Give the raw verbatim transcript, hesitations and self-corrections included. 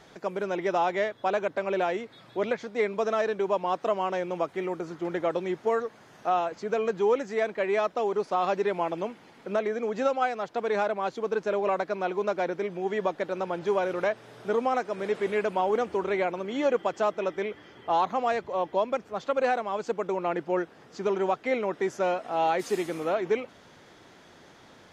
Company നൽകിയത് ആകെ പല ഘട്ടങ്ങളിലായി ഒരു ലക്ഷത്തി എൺപതിനായിരം രൂപ മാത്രമാണ് എന്നും വക്കീൽ നോട്ടീസിൽ ചൂണ്ടിക്കാട്ടുന്നു. ഇപ്പോൾ ശീതളിന് ജോലി ചെയ്യാൻ കഴിയാത്ത ഒരു സാഹചര്യമാണെന്നും എന്നാൽ ഇതിന് ഉചിതമായ നഷ്ടപരിഹാരം ആശുപത്രി ചെലവുകളടക്കം നൽകുന്ന കാര്യത്തിൽ മൂവി ബക്കറ്റ് എന്ന മഞ്ജു വാര്യരുടെ നിർമ്മാണ കമ്പനി പിന്നീട് മൗനം തുടരുകയാണെന്നും ഈ ഒരു പശ്ചാത്തലത്തിൽ അർഹമായ കോമ്പൻസ് നഷ്ടപരിഹാരം ആവശ്യപ്പെട്ടുകൊണ്ടാണ് ഇപ്പോൾ ശീതൾ ഒരു വക്കീൽ നോട്ടീസ് അയച്ചിരിക്കുന്നത്. ഇതിൽ